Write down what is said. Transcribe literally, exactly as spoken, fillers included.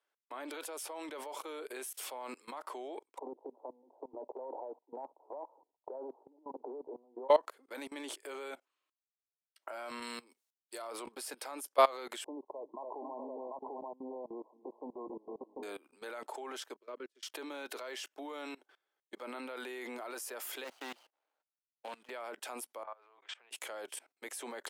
Mein dritter Song der Woche ist von Mako. Produziert von McCloud, heißt Nachts wach. Geiles Video gedreht in New York, wenn ich mich nicht irre. Ähm, ja, so ein bisschen tanzbare Geschwindigkeit. Mako-Manier, Mako-Manier. Ein bisschen so die melancholisch gebrabbelte Stimme, drei Spuren übereinander legen, alles sehr flächig. Und ja, halt tanzbar, also Geschwindigkeit. Mixu McCloud.